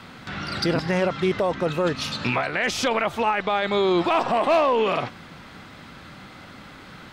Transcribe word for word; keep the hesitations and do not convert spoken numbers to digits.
Hirap na hirap dito, Converge. Malesio with a flyby move. Oh, ho, ho.